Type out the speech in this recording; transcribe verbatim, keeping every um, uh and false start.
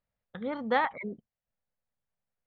غير ده.